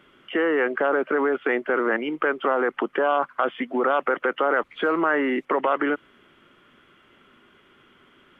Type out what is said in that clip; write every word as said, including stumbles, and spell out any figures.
cheie în care trebuie să intervenim pentru a le putea asigura perpetuarea. Cel mai probabil